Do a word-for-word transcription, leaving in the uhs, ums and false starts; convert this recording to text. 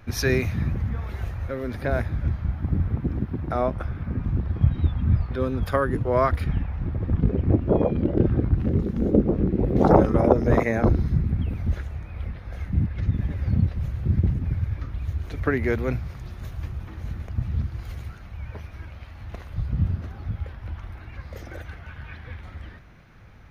You see, everyone's kind of out doing the target walk and all the mayhem. It's a pretty good one.